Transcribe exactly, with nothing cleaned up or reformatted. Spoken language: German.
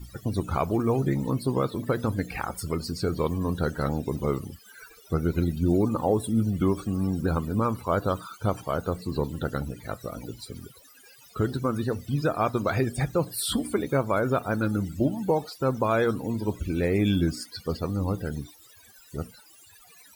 so Carbo-Loading und sowas und vielleicht noch eine Kerze, weil es ist ja Sonnenuntergang und weil, weil wir Religion ausüben dürfen. Wir haben immer am Freitag, Karfreitag zu Sonnenuntergang eine Kerze angezündet. Könnte man sich auf diese Art und Weise, jetzt hat doch zufälligerweise einer eine Boombox dabei und unsere Playlist. Was haben wir heute eigentlich?